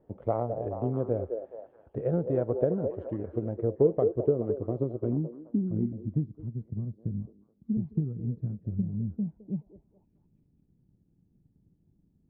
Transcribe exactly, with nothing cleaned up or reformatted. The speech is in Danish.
nogle klare øh, linjer der. Det andet, det er, hvordan man forstyrrer. For man kan jo både banke på døren, men man kan faktisk også ringe. Mm. Og i de fleste praktiske meget stemmer, det sker internt til hinanden. Ja, ja.